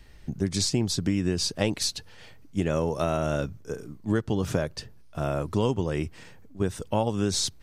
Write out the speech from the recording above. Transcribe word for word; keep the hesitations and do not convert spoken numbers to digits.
There just seems to be this angst, you know, uh, ripple effect uh, globally with all this